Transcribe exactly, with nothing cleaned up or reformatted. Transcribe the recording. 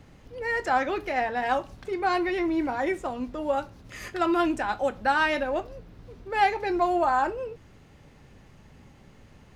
แม่จ๋าก็แก่แล้วที่บ้านก็ยังมีหมาอีกสองตัวลำพังจ๋าอดได้แต่ว่าแม่ก็เป็นเบาหวาน